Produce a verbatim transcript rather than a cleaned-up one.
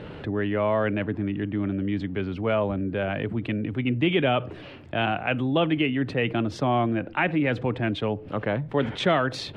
to where you are and everything that you're doing in the music biz as well. And uh, if we can if we can dig it up, uh, I'd love to get your take on a song that I think has potential okay. for the charts.